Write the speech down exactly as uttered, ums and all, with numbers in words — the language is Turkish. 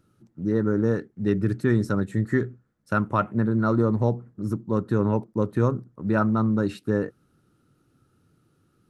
diye böyle dedirtiyor insana. Çünkü sen partnerini alıyorsun, hop zıplatıyorsun, hoplatıyorsun. Bir yandan da işte